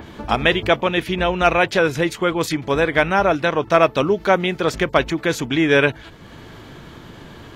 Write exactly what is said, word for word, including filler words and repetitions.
América pone fin a una racha de seis juegos sin poder ganar al derrotar a Toluca, mientras que Pachuca es sublíder.